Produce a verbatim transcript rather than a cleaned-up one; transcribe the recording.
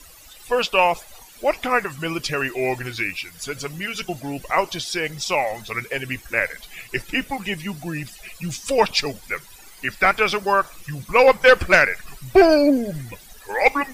First off, what kind of military organization sends a musical group out to sing songs on an enemy planet? If people give you grief, you force choke them. If that doesn't work, you blow up their planet. Boom! Problem